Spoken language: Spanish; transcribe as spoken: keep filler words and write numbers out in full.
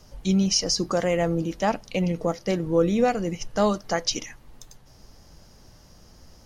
Inicia su carrera militar en el Cuartel Bolívar del estado Táchira.